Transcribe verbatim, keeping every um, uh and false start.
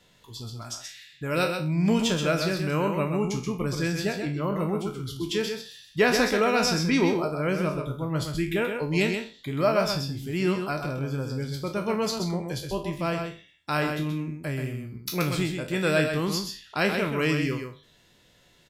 cosas más. De verdad, muchas gracias, me honra mucho tu presencia y me honra mucho que me escuches, ya sea que lo hagas en vivo a través de la plataforma Spreaker o bien que lo hagas en diferido a través de las diversas plataformas como Spotify, iTunes, eh, bueno sí, la tienda de iTunes, iHeartRadio,